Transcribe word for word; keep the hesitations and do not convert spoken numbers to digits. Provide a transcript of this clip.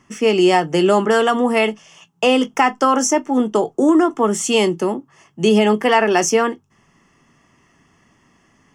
infidelidad del hombre o de la mujer, el catorce punto uno por ciento dijeron que la relación